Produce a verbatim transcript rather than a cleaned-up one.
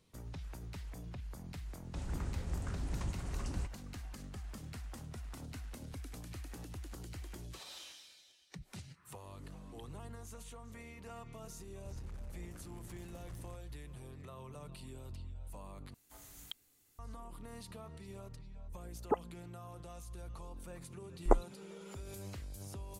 Oh nein, es ist schon wieder passiert. Viel zu viel Like, voll den Hüllen blau lackiert. Fuck, noch nicht kapiert. Weiß doch genau, dass der Kopf explodiert. So